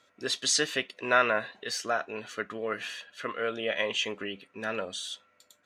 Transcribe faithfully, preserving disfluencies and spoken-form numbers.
The specific "nana" is Latin for dwarf, from Earlier Ancient Greek "nanos".